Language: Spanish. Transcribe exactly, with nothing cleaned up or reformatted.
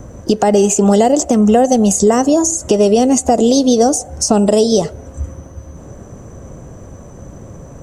y para disimular el temblor de mis labios, que debían estar lívidos, sonreía.